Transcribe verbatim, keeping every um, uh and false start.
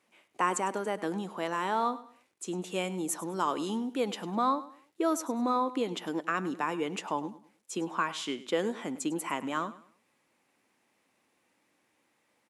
大家都在等你回来哦。今天你从老鹰变成猫，又从猫变成阿米巴原虫，进化史真很精彩喵。